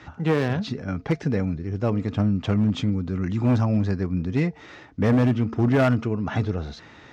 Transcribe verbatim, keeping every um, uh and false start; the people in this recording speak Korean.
예. 지, 어, 팩트 내용들이. 그러다 보니까 전 젊은 친구들을 이공삼공 세대 분들이 매매를 좀 보류하는 쪽으로 많이 돌아섰어요.